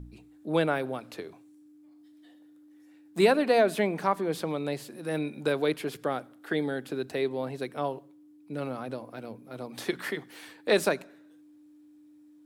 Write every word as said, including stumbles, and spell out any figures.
when I want to. The other day I was drinking coffee with someone. They then the waitress brought creamer to the table, and he's like, "Oh, no, no, I don't, I don't, I don't do creamer." It's like,